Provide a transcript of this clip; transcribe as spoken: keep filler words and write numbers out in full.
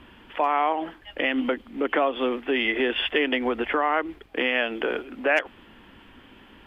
file, and be- because of the his standing with the tribe, and uh, that